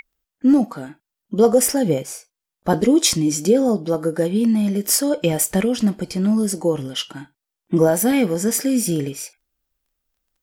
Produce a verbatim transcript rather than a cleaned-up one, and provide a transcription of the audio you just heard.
Ну-ка, благословясь. Подручный сделал благоговейное лицо и осторожно потянул из горлышка. Глаза его заслезились.